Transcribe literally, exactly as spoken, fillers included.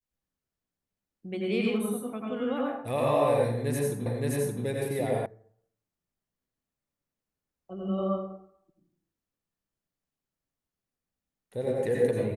بالليل والصبح طول الوقت. اه الناس بتب- الناس بتبات فيه عادي. الله. ثلاث ايام كاملين.